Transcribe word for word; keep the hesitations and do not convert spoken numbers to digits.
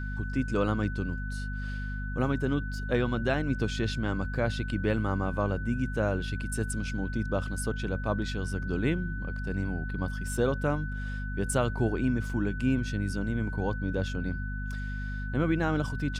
איכותית לעולם העיתונות. עולם העיתונות היום עדיין מתאושש מהמכה שקיבל מהמעבר לדיגיטל, שקיצץ משמעותית בהכנסות של הפאבלישרס הגדולים, הקטנים הוא כמעט חיסל אותם, ויצר קוראים מפולגים שניזונים ממקורות מידע שונים. עם הבינה המלאכותית